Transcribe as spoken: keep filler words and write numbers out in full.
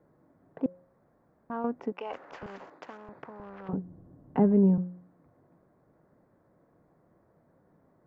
How to get to Tangpo Road Avenue?